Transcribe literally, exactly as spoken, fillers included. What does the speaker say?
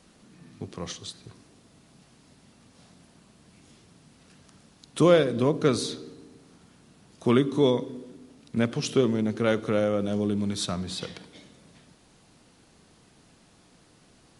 u prošlosti. To je dokaz koliko ne poštujemo i na kraju krajeva ne volimo ni sami sebe.